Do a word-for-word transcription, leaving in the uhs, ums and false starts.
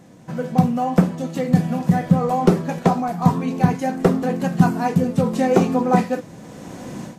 Được bom nông chúc chơi nhật nông khai pro long khát khao mày off mi cài chất tới khát thằng ai dương chúc chơi công lai khát